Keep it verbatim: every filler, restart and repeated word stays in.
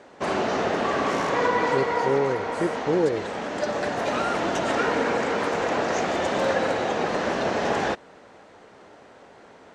Good boy, good boy.